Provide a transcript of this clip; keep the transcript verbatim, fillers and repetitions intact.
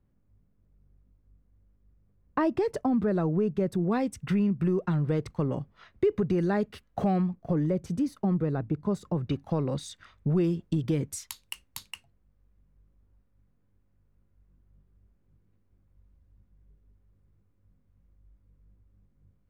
I get umbrella wey get white, green, blue and red color. People dey like come collect this umbrella because of the colors wey e get.